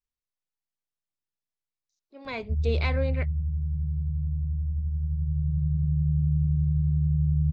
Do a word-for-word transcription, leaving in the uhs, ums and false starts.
Nhưng mà chị Irene